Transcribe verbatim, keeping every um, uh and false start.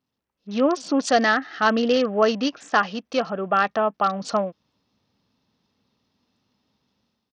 यो सूचना हामीले वैदिक साहित्यहरूबाट पाउँछौँ।